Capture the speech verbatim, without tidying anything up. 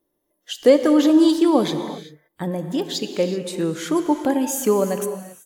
что это уже не ежик, а надевший колючую шубу поросенок